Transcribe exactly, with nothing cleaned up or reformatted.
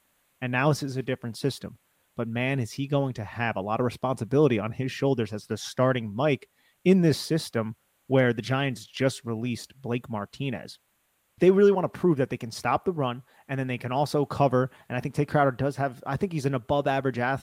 And now this is a different system. But man, is he going to have a lot of responsibility on his shoulders as the starting Mike in this system where the Giants just released Blake Martinez. They really want to prove that they can stop the run, and then they can also cover. And I think Tate Crowder does have, I think he's an above average athlete